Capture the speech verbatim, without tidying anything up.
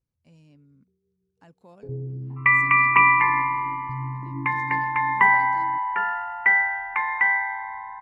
אלכוהול, סמים והתאבדויות. מדהים.